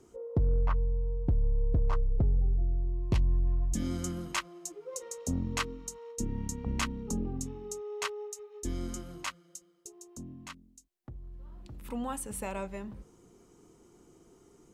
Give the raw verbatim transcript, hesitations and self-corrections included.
Frumoasă seară avem!